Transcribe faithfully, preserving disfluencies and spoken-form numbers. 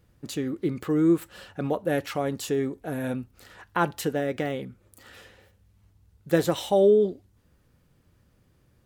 to improve and what they're trying to um, add to their game. There's a whole